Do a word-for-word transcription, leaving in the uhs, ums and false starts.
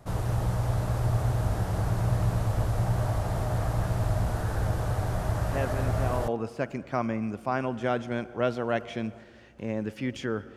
Heaven, hell, the second coming, the final judgment, resurrection, and the future